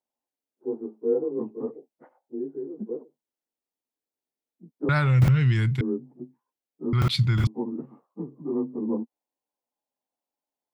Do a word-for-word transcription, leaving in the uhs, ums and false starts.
Pues espero, lo espero. Sí, sí, lo espero. Claro, no, evidentemente. Por Dios, de las personas.